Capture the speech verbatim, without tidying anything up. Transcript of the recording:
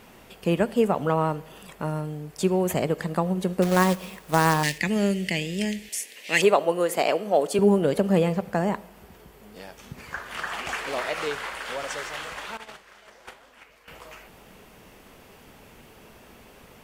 Kỳ rất hy vọng là uh, Chibu sẽ được thành công hơn trong tương lai, và cảm ơn cái và hy vọng mọi người sẽ ủng hộ Chibu hơn nữa trong thời gian sắp tới ạ. Yeah. Hello, Eddie. You want to say something?